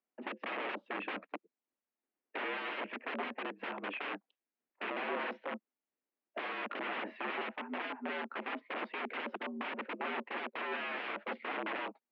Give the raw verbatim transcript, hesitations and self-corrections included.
هتدفع بس مش أكتر. الفكرة بقى كانت صعبة شوية. هو أصلا قناة السويس، فاحنا احنا كفصل عشان كده صحاب بعض في بعض كده كل فصل مع بعض.